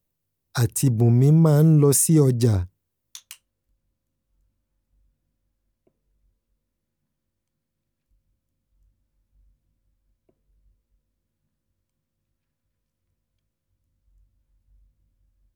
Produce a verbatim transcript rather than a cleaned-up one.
àti Bùnmi máa ń lọ sí ọjà.